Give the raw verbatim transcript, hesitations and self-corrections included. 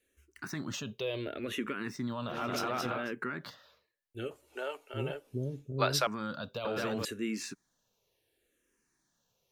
I think we should, um, unless you've got anything you want to add to that, uh, Greg? No, no, no, no. no. Let's have a, a delve, delve into these